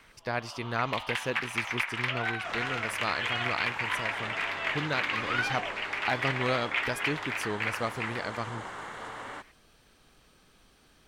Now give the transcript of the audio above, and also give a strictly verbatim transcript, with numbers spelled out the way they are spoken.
Da hatte ich den Namen auf der Setlist, ich wusste nicht mal, wo ich bin und das war einfach nur ein Konzert von Hunderten und ich habe einfach nur das durchgezogen. Das war für mich einfach ein